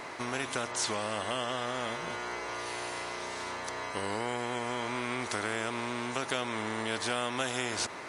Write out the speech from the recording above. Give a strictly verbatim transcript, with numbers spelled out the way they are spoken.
Amrita Swaha. Om Trayambakam Yajamahe